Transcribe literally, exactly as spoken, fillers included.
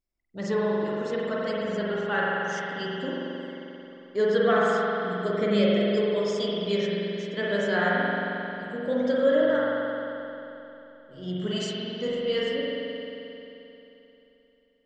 Mas eu eu, por exemplo, quando tenho que desabafar por escrito, eu desabafo e com a caneta eu consigo mesmo extravasar e com o computador eu não. E por isso muitas vezes